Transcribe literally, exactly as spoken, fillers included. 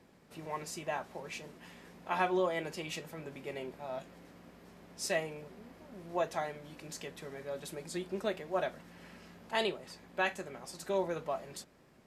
if you want to see that portion. I have a little annotation from the beginning uh, saying what time you can skip to, or maybe I'll just make it so you can click it, whatever. Anyways, back to the mouse. Let's go over the buttons.